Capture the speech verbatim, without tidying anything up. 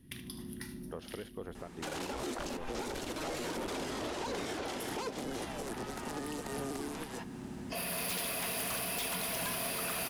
Los frescos están divididos.